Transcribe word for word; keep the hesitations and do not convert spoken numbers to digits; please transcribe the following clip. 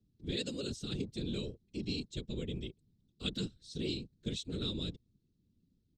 వేదముల సాహిత్యంలో ఇది చెప్పబడింది. అత శ్రీ కృష్ణనామాది